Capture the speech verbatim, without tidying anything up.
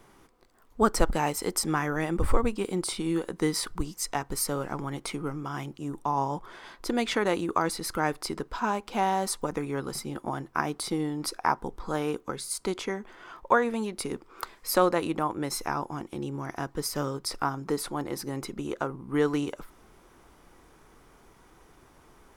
What's up, guys? It's Myra, and before we get into this week's episode, I wanted to remind you all to make sure that you are subscribed to the podcast, whether you're listening on iTunes, Apple Play, or Stitcher, or even YouTube, so that you don't miss out on any more episodes. Um, this one is going to be a really